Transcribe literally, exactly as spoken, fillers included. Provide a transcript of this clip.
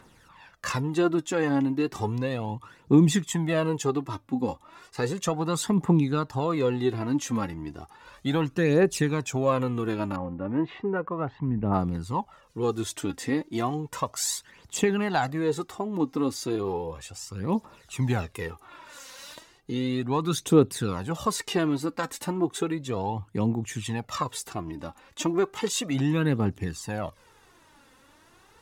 감자도 쪄야 하는데 덥네요. 음식 준비하는 저도 바쁘고 사실 저보다 선풍기가 더 열일하는 주말입니다. 이럴 때 제가 좋아하는 노래가 나온다면 신날 것 같습니다 하면서 로드 스튜어트의 Young Turks 최근에 라디오에서 통 못 들었어요 하셨어요. 준비할게요. 이 로드 스튜어트 아주 허스키하면서 따뜻한 목소리죠. 영국 출신의 팝스타입니다. 천구백팔십일 년에 발표했어요.